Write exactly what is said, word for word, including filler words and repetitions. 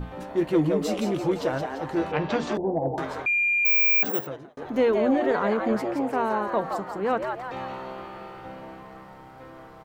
이렇게 움직임이 보이지 않, 그 안철수 후보 네, 오늘은 아예 공식 행사가 없었고요.